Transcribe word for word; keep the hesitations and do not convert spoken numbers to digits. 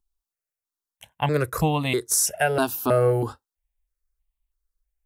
I'm going to call it L F O